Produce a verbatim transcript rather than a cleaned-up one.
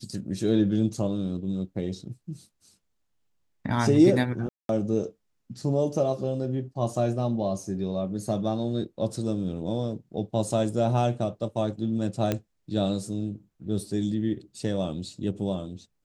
bir tipmiş. Öyle birini tanımıyordum. Yok, hayır. Yani Şeyi bilemiyorum. vardı. Tunalı taraflarında bir pasajdan bahsediyorlar. Mesela ben onu hatırlamıyorum ama o pasajda her katta farklı bir metal janrasının gösterildiği bir şey varmış, yapı varmış.